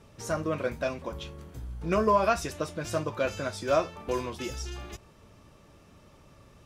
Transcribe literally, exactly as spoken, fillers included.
pensando en rentar un coche. No lo hagas si estás pensando quedarte en la ciudad por unos días.